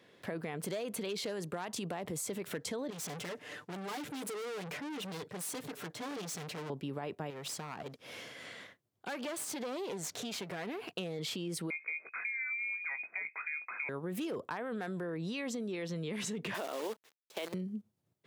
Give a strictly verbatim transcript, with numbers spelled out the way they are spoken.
Program today. Today's show is brought to you by Pacific Fertility Center. When life needs a little encouragement, Pacific Fertility Center will be right by your side. Our guest today is Keisha Garner, and she's with a review. I remember years and years and years ago, ten,